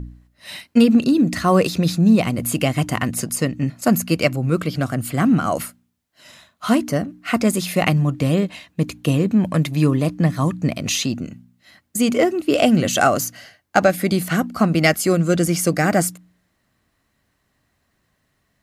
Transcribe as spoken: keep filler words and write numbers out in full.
Neben ihm traue ich mich nie, eine Zigarette anzuzünden, sonst geht er womöglich noch in Flammen auf. Heute hat er sich für ein Modell mit gelben und violetten Rauten entschieden. Sieht irgendwie englisch aus, aber für die Farbkombination würde sich sogar das